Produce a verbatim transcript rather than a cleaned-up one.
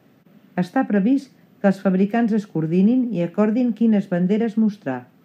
Està previst que els fabricants es coordinin i acordin quines banderes mostrar.